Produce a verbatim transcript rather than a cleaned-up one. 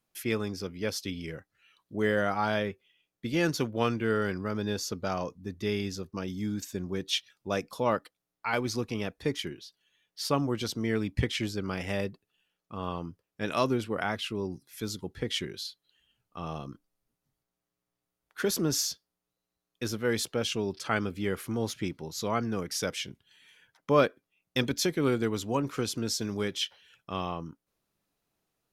feelings of yesteryear, where I began to wonder and reminisce about the days of my youth in which, like Clark, I was looking at pictures. Some were just merely pictures in my head, um, and others were actual physical pictures. Um, Christmas is a very special time of year for most people, so I'm no exception. But in particular, there was one Christmas in which um,